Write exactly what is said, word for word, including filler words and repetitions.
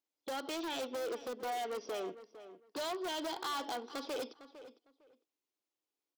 Your behavior is embarrassing. Go further out of social